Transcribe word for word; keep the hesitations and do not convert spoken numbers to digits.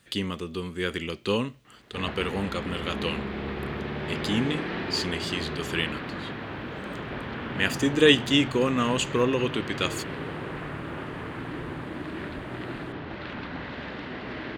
κύματα των διαδηλωτών, των απεργών καπνεργατών. Εκείνη συνεχίζει το θρήνο της. Με αυτήν την τραγική εικόνα ως πρόλογο του επιταφείου